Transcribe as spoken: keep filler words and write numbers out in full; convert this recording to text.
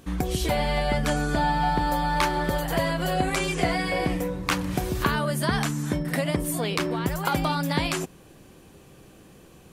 Share the love every day. I was up, couldn't sleep, up all night.